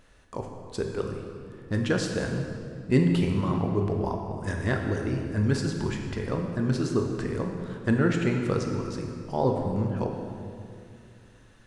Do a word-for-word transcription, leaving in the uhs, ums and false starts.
"Oh," said Billy. And just then, in came Mamma Wibblewobble, and Aunt Letty, and Missus Bushytail, and Missus Littletail, and Nurse Jane Fuzzy Wuzzy, all of whom helped